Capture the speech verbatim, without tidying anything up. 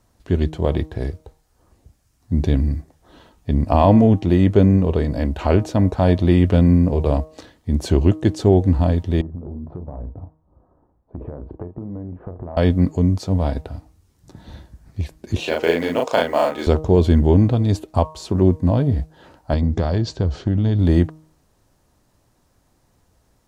Spiritualität. In dem, in Armut leben oder in Enthaltsamkeit leben oder in Zurückgezogenheit leben und so weiter. Sich als Bettelmönch verkleiden und so weiter. Ich, ich erwähne noch einmal, dieser Kurs in Wundern ist absolut neu. Ein Geist der Fülle lebt